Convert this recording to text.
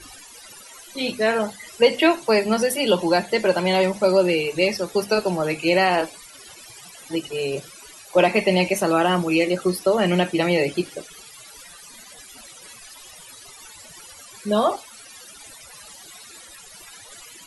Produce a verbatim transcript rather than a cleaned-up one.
Sí, claro. De hecho, pues no sé si lo jugaste, pero también había un juego de, de eso, justo como de que era, de que Coraje tenía que salvar a Muriel justo en una pirámide de Egipto. ¿No?